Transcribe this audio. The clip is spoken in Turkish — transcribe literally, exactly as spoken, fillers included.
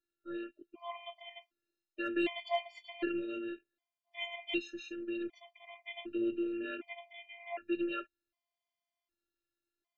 hayatı doğrulamayla, ya beyni kendisi kendim olanı, benim geçmişim, benim futurum, benim doğduğum yer, benim büyüdüğüm yer, benim yaptığım.